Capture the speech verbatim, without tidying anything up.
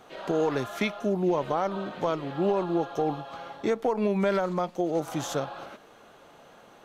po le fiku lua valu, valu lua lua kolu, ia por ngumela mako ofisa.